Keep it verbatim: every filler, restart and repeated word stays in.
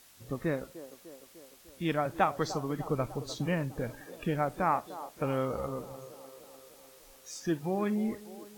Che in realtà, questo ve lo dico da Occidente, che in realtà eh, se voi